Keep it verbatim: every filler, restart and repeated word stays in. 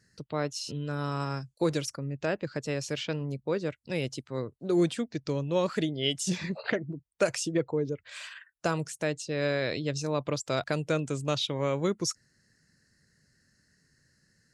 поступать на кодерском этапе, хотя я совершенно не кодер. Ну, я типа, ну, учу Python, ну, охренеть, как бы так себе кодер. Там, кстати, я взяла просто контент из нашего выпуска.